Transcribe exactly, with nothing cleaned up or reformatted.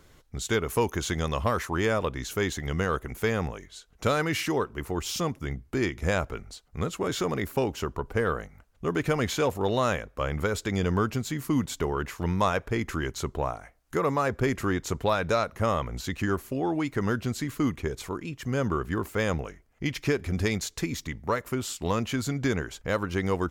instead of focusing on the harsh realities facing American families. Time is short before something big happens, and that's why so many folks are preparing. They're becoming self-reliant by investing in emergency food storage from My Patriot Supply. Go to my patriot supply dot com and secure four-week emergency food kits for each member of your family. Each kit contains tasty breakfasts, lunches, and dinners, averaging over